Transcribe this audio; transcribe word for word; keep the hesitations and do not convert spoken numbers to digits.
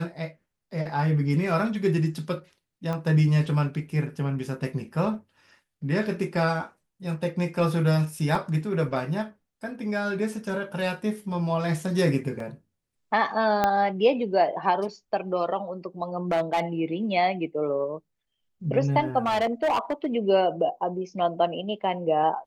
A I begini orang juga jadi cepet, yang tadinya cuman pikir cuman bisa technical, dia ketika yang technical sudah siap gitu, udah banyak, kan tinggal dia secara kreatif memoles saja gitu kan. Ah, eh, dia juga harus terdorong untuk mengembangkan dirinya gitu loh. Terus kan Benar. kemarin tuh aku tuh juga ba- abis nonton ini kan nggak